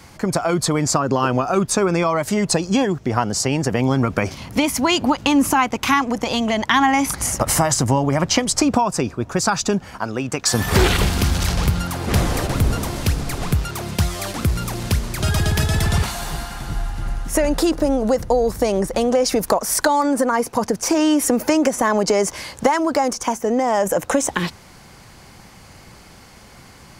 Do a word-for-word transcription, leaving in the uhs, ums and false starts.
Welcome to O two Inside Line, where O two and the R F U take you behind the scenes of England rugby. This week we're inside the camp with the England analysts. But first of all, we have a Chimps Tea Party with Chris Ashton and Lee Dixon. So in keeping with all things English, we've got scones, a nice pot of tea, some finger sandwiches. Then we're going to test the nerves of Chris Ashton.